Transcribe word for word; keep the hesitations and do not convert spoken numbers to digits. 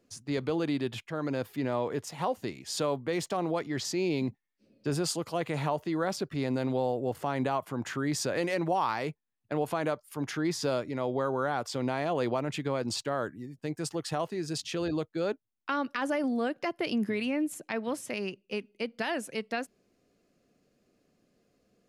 the ability to determine if, you know, it's healthy. So based on what you're seeing, does this look like a healthy recipe? And then we'll we'll find out from Teresa and, and why. And we'll find out from Teresa, you know, where we're at. So Nayeli, why don't you go ahead and start? You think this looks healthy? Does this chili look good? Um, as I looked at the ingredients, I will say it it does. It does.